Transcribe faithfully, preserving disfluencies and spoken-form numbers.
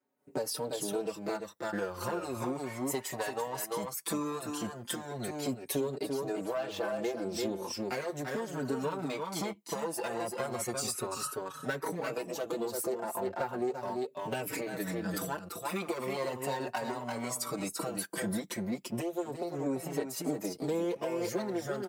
Patient qui ne dort pas, le rendez-vous, c'est une annonce qui tourne, qui tourne, qui tourne et qui ne voit jamais le jour. Alors du coup, je me demande, mais qui pose un lapin dans cette histoire? Macron avait déjà commencé à en parler en avril deux mille vingt-trois, puis Gabriel Attal, alors ministre des Comptes publics, développait lui aussi cette idée. Mais en juin deux mille vingt-trois,